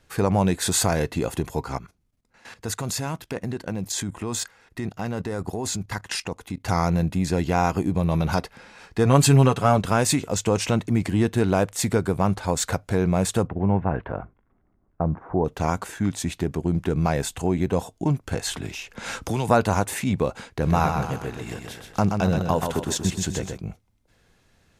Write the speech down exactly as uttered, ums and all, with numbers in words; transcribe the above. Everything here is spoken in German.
Philharmonic Society auf dem Programm. Das Konzert beendet einen Zyklus, den einer der großen Taktstock-Titanen dieser Jahre übernommen hat, der neunzehnhundertdreiunddreißig aus Deutschland emigrierte Leipziger Gewandhauskapellmeister Bruno Walter. Am Vortag fühlt sich der berühmte Maestro jedoch unpässlich. Bruno Walter hat Fieber, der Magen rebelliert. An einen Auftritt ist nicht zu denken.